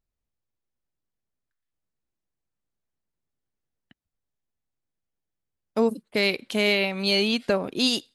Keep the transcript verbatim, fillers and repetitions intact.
Uf, qué, qué miedito. Y